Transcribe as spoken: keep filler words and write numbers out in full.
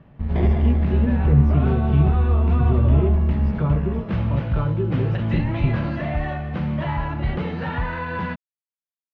इसकी तीन तहसीलें थी जो लेह, स्कार्दू और कारगिल में स्थित थी।